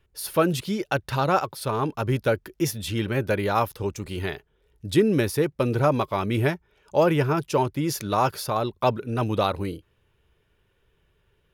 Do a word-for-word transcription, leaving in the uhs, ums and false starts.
Sponge की अठारह अक़साम अभी तक इस झील में दरियाफ़्त हो चुकी हैं, जिनमें से पंद्रह मक़ामी हैं और यहाँ चौंतीस लाख साल क़ब्ल नमूदार हुईं।